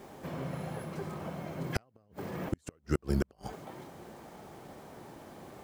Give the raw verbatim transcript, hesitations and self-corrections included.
How about we start dribbling the ball?